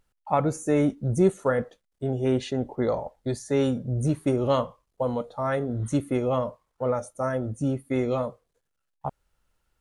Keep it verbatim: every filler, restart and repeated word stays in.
how to say different in Haitian Creole. You say différent. One more time, différent. One last time, différent.